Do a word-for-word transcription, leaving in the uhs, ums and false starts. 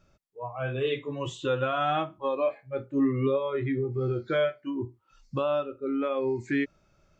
Waalaikumsalam warahmatullahi wabarakatuh. Barakallahu fiik.